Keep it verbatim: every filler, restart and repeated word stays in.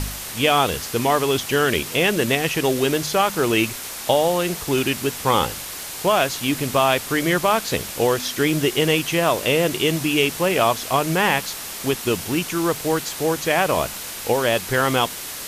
Giannis, The Marvelous Journey, and the National Women's Soccer League, all included with Prime. Plus, you can buy Premier Boxing or stream the N H L and N B A playoffs on Max with the Bleacher Report Sports add-on, or add Paramount